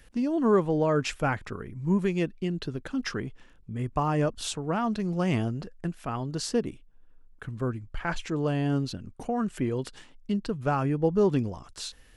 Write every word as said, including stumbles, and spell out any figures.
The owner of a large factory moving it into the country may buy up surrounding land and found a city, converting pasture lands and cornfields into valuable building lots.